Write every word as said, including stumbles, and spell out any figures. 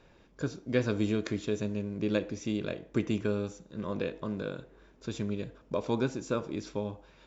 cause guys are visual creatures and then they like to see like pretty girls and all that on the social media but for girls itself is for